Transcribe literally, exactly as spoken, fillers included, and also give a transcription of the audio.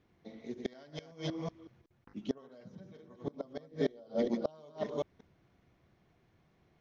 este año y quiero agradecerle profundamente al diputado que